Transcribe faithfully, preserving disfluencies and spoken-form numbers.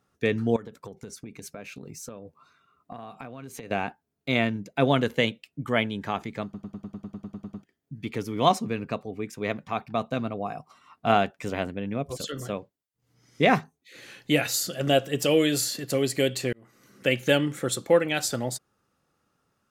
been more difficult this week, especially. So uh, I want to say that. And I want to thank Grinding Coffee Company, because we've also been in a couple of weeks, so we haven't talked about them in a while because uh, there hasn't been a new episode. Oh, so yeah. Yes. And that it's always, it's always good to thank them for supporting us, and also